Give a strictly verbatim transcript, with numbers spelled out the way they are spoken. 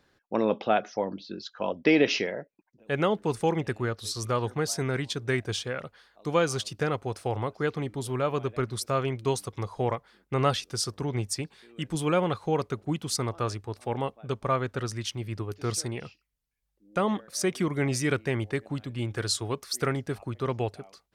Една от платформите, която създадохме, се нарича DataShare. Това е защитена платформа, която ни позволява да предоставим достъп на хора, на нашите сътрудници и позволява на хората, които са на тази платформа, да правят различни видове търсения. Там всеки организира темите, които ги интересуват в страните, в които работят.